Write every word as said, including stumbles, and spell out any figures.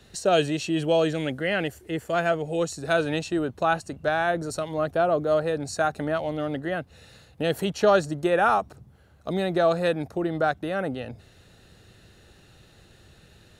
those issues while he's on the ground. If, if I have a horse that has an issue with plastic bags or something like that, I'll go ahead and sack him out when they're on the ground. Now, if he tries to get up, I'm going to go ahead and put him back down again.